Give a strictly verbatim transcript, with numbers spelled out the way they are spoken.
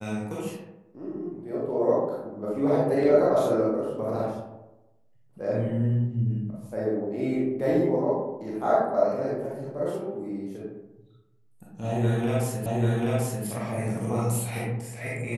آه كوتش. بينط وراك بيبقى في واحد تاني راكب عشان لو الباراشوت ما فتحش، فاهم؟ مم. فيقوم ايه جاي وراك يلحقك، بعد كده يقوم فاتح الباراشوت ويشد. ايوه ايوه لا بس ايوه ايوه لا بس بصراحه هي تجربه تستحق تستحق